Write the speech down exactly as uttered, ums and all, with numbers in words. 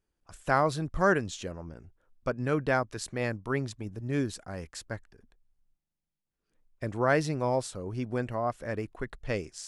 A thousand pardons, gentlemen, but no doubt this man brings me the news I expected." And rising also, he went off at a quick pace,